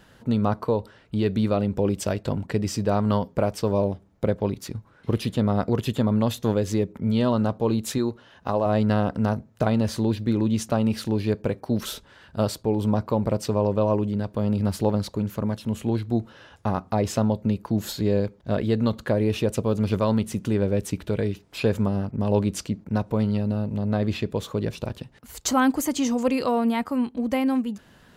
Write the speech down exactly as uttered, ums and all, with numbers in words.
Mako je bývalým policajtom, kedysi dávno pracoval pre políciu. Určite má, určite má množstvo väzieb nie len na políciu, ale aj na, na tajné služby, ľudí z tajných služieb pre K U V S. Spolu s Makom pracovalo veľa ľudí napojených na Slovenskú informačnú službu a aj samotný K U V S je jednotka riešiaca, povedzme, že veľmi citlivé veci, ktorej šéf má, má logicky napojenia na, na najvyššie poschodia v štáte. V článku sa tiež hovorí o nejakom údajnom videu.